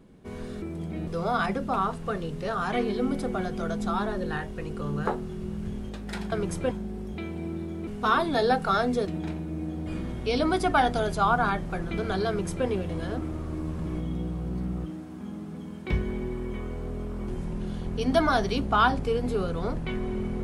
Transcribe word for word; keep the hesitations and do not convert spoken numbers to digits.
அடுப்பை ஆஃப் பண்ணிட்டு அரை எலுமிச்சை பழத்தோட சாறு அதில் ஆட் பண்ணிக்கோங்க. மிக்ஸ் பண்ணி பால் நல்லா காஞ்சது எலுமிச்சை பழத்தோட சாறு ஆட் பண்ணதும் நல்லா மிக்ஸ் பண்ணி விடுங்க. இந்த மாதிரி பால் திரிஞ்சு வரும்.